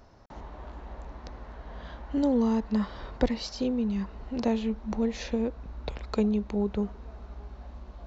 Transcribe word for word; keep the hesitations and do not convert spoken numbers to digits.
ну ладно прости меня даже больше только не буду